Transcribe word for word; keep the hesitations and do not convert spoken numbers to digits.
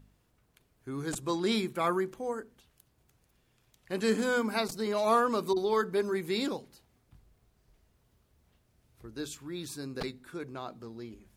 Who has believed our report? And to whom has the arm of the Lord been revealed? For this reason they could not believe.